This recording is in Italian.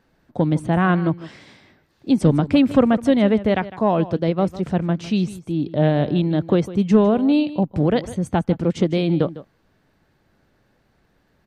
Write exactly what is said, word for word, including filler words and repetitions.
come saranno. Insomma, che informazioni avete raccolto dai vostri farmacisti eh, in questi giorni, oppure se state procedendo